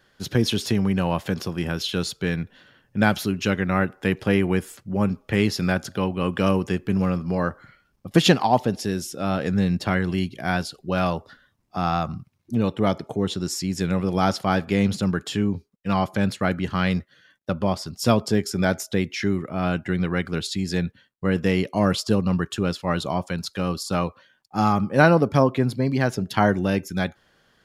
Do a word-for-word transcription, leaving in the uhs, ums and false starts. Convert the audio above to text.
This Pacers team we know offensively has just been an absolute juggernaut. They play with one pace, and that's go, go, go. They've been one of the more efficient offenses uh, in the entire league as well, um, you know, throughout the course of the season. Over the last five games, number two in offense, right behind the Boston Celtics, and that stayed true uh, during the regular season, where they are still number two as far as offense goes. So, um, and I know the Pelicans maybe had some tired legs in that